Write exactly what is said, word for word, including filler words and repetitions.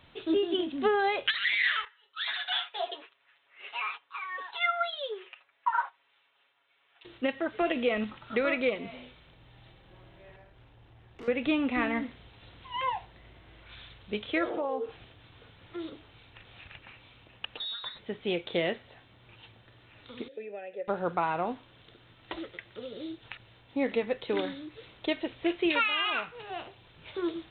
Sissy's foot. Sniff her foot again. Do it again. Do it again, Connor. Be careful. Sissy a kiss. You want to give her her bottle? Here, give it to her. Give Sissy your bottle.